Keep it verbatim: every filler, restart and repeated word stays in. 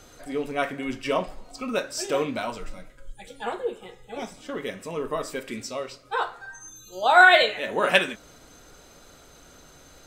The only thing I can do is jump. Let's go to that Stone oh, yeah. Bowser thing. I, can't, I don't think we can. can we? Yeah, sure we can. It only requires fifteen stars. Oh. Well, alrighty then. Yeah, we're ahead of the...